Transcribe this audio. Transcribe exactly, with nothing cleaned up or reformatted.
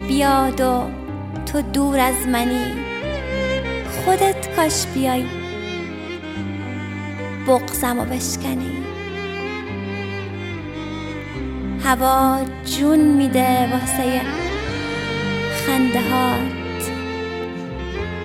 بیاد و تو دور از منی، خودت کاش بیای بغضمو بشکنی. هوا جون میده واسه خنده هات،